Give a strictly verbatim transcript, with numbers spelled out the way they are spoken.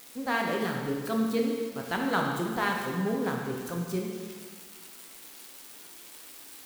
Chúng ta để làm việc công chính và tấm lòng chúng ta cũng muốn làm việc công chính.